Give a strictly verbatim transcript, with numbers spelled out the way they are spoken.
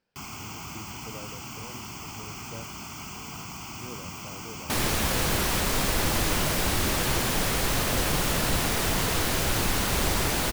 kolaylaştıran teknolojiler diyorlar, sağlıyorlar.